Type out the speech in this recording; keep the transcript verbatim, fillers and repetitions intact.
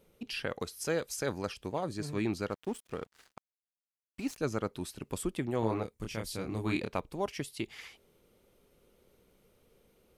Ніцше ось це все влаштував зі своїм Заратустрою. Після Заратустри, по суті, в нього почався новий етап творчості.